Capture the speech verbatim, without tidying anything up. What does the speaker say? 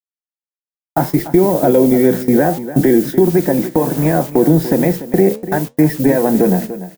Asistió a la Universidad del Sur de California por un semestre antes de abandonar.